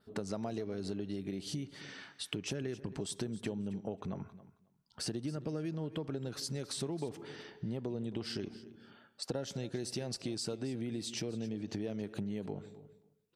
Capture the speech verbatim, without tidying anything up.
замаливая за людей грехи, стучали по пустым темным окнам. Среди наполовину утопленных в снег срубов не было ни души. Страшные крестьянские сады вились черными ветвями к небу.